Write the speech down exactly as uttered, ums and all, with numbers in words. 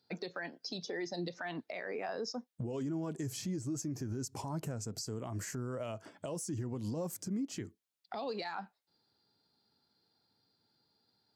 like different teachers in different areas. Well, you know what? If she is listening to this podcast episode, I'm sure uh, Elsie here would love to meet you. Oh, yeah.